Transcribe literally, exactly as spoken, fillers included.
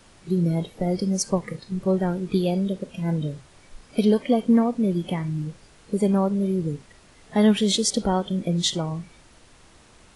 Green Head felt in his pocket and pulled out the end of a candle. It looked like an ordinary candle, with an ordinary wick, and it was just about an inch long.